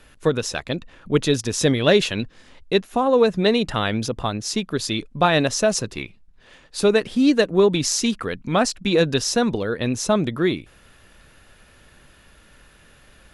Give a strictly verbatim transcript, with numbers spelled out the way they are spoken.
For the second, which is dissimulation, it followeth many times upon secrecy by a necessity, so that he that will be secret must be a dissembler in some degree.